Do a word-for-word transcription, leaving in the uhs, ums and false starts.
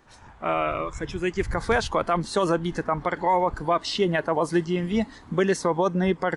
Хочу зайти в кафешку, а там все забито, там парковок вообще нет, а возле ди эм ви были свободные парковки.